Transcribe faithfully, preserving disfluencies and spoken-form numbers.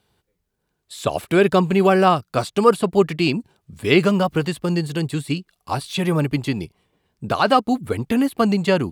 Software company వాళ్ళ customer support team వేగంగా ప్రతిస్పందించడం చూసి ఆశ్చర్యమనిపించింది. దాదాపు వెంటనే స్పందించారు!